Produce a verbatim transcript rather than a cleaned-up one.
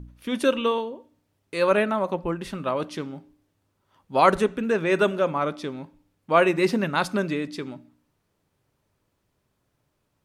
ఫ్యూచర్లో ఎవరైనా ఒక పొలిటీషియన్ రావచ్చేమో, వాడు చెప్పిందే వేదంగా మారొచ్చేమో, వాడి దేశాన్ని నాశనం చేయొచ్చేమో.